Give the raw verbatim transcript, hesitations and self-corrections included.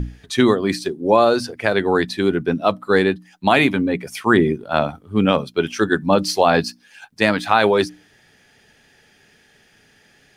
two, or at least it was a category two. It had been upgraded, might even make a three. Uh, who knows? But it triggered mudslides, damaged highways.